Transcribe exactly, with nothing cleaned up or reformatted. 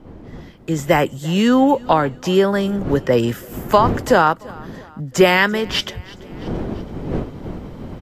is that you are dealing with a fucked up, damaged